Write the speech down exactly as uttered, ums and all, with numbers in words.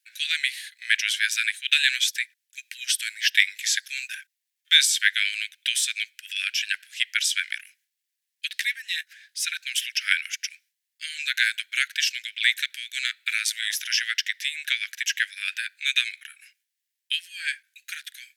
golemih međuzvjezdanih udaljenosti u pustojni štinki sekunde, bez svega onog dosadnog povlačenja po hipersvemiru. Otkriven je sretnom slučajnošću, a onda ga je do praktičnog oblika pogona razvio istraživački tim galaktičke vlade na Damogranu. Ovo je, ukratko,